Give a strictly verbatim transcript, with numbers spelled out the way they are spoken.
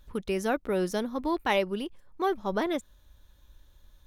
ফুটেজৰ প্ৰয়োজন হ'বও পাৰে বুলি মই ভবা নাছিলোঁ।